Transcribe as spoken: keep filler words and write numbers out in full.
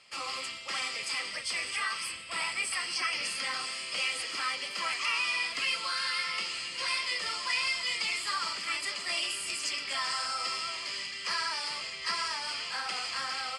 Cold weather, temperature drops, weather, sunshine or snow. There's a climate for everyone. Weather, the weather, there's all kinds of places to go. Oh, oh, oh, oh.